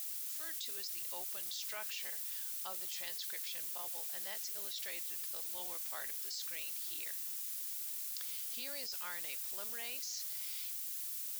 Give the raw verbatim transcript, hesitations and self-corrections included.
referred to as the open structure of the transcription bubble, and that's illustrated at the lower part of the screen here. Here is R N A polymerase.